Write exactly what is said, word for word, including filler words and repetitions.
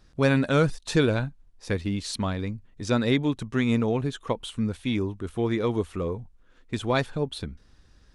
"When an earth-tiller," said he, smiling, "is unable to bring in all his crops from the field before the overflow, his wife helps him.